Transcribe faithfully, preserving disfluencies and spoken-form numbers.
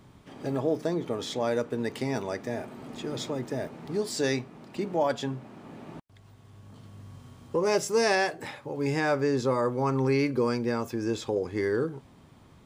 then the whole thing's going to slide up in the can like that. Just like that. You'll see. Keep watching. Well, that's that. What we have is our one lead going down through this hole here.